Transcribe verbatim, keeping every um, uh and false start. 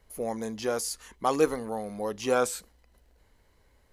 formed in just my living room or just